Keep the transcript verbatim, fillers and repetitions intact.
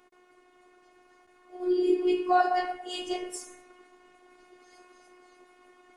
Only we call them agents.